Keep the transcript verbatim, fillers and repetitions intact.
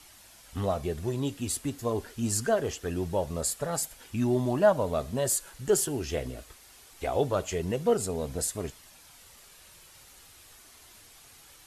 Младият войник изпитвал изгаряща любовна страст и умолявал Агнес да се оженят. Тя обаче не бързала да свърши